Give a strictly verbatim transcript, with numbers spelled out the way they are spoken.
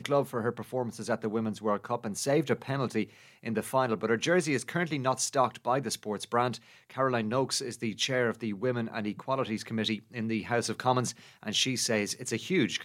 glove for her performances at the Women's World Cup and saved a penalty in the final, but her jersey is currently not stocked by the sports brand. Caroline Noakes is the chair of the Women and Equalities Committee in the House of Commons, and she says it's a huge